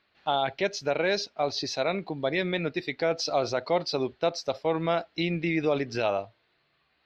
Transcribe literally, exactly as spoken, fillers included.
A aquests darrers els hi seran convenientment notificats els acords adoptats de forma individualitzada.